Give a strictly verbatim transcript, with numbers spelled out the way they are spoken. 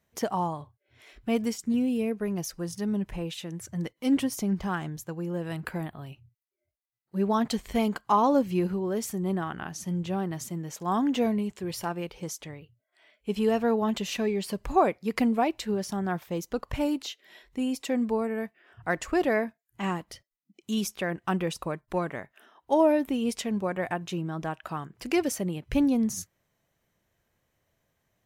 To all, may this new year bring us wisdom and patience in the interesting times that we live in currently. We want to thank all of you who listen in on us and join us in this long journey through Soviet history. If you ever want to show your support, you can write to us on our Facebook page, The Eastern Border, our Twitter at Eastern underscore border, or the eastern border at gmail dot com to give us any opinions,